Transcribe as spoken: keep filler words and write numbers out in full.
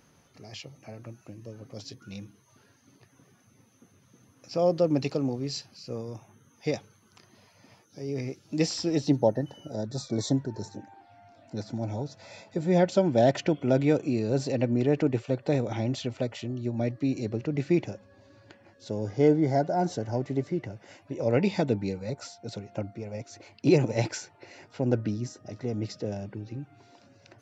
Clash of, I don't remember what was its name. So the mythical movies. So here, you, this is important. Uh, just listen to this thing. The small house. If you had some wax to plug your ears and a mirror to deflect the hind's reflection, you might be able to defeat her. So here we have the answer how to defeat her. We already have the beer wax. Uh, sorry, not beer wax. Ear wax from the bees. Actually, I mixed uh, two things.